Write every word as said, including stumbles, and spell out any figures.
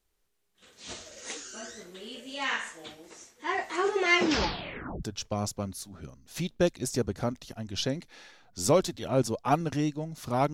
Spaß beim Zuhören. Feedback ist ja bekanntlich ein Geschenk. Solltet ihr also Anregungen, Fragen